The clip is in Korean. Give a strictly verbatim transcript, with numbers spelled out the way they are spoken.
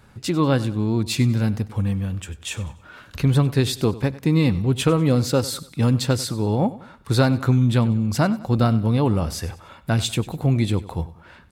찍어가지고 지인들한테 보내면 좋죠. 김성태 씨도 백디님 모처럼 연차, 연차 쓰고 부산 금정산 고단봉에 올라왔어요. 날씨 좋고 공기 좋고